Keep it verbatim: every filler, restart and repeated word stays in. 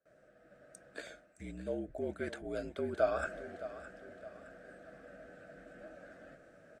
連路過嘅途人都打